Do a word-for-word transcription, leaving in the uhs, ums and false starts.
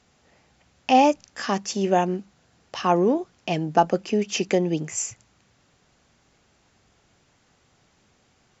Air Karthira Paru and Barbecue Chicken Wings